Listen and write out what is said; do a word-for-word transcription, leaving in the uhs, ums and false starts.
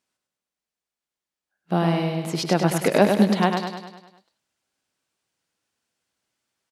weil sich da was geöffnet hat.